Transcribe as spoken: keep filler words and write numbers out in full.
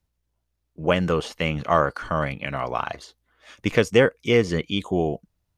when those things are occurring in our lives, because there is an equal